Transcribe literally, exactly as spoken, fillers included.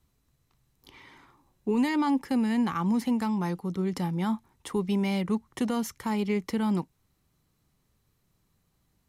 오늘만큼은 아무 생각 말고 놀자며 조빔의 Look to the Sky를 틀어놓고